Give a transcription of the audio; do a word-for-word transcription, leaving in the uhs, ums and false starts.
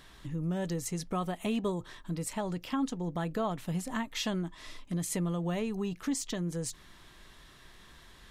who murders his brother Abel and is held accountable by God for his action. In a similar way, we Christians as